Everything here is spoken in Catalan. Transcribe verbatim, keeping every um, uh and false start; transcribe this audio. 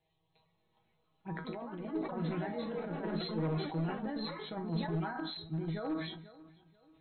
Actualment els horaris de preparació de les comandes són els dimarts, dijous